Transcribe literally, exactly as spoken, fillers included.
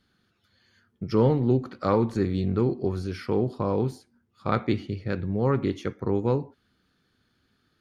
John looked out the window of the show house, happy he had mortgage approval.